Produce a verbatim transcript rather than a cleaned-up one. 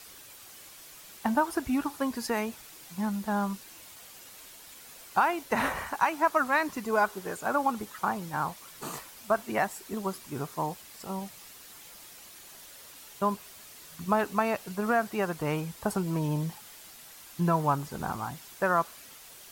And that was a beautiful thing to say. And um, I, I have a rant to do after this. I don't want to be crying now. But yes, it was beautiful. So don't my my the rant the other day doesn't mean no one's an ally. There are